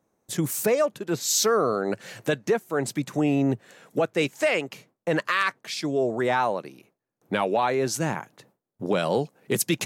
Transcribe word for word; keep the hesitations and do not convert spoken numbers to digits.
who fail to discern the difference between what they think and actual reality. Now, why is that? Well, it's because